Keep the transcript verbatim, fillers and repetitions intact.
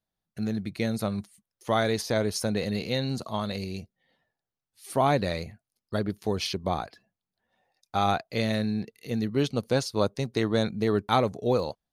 and then it begins on Friday, Saturday, Sunday, and it ends on a Friday right before Shabbat. Uh, and in the original festival, I think they ran they were out of oil.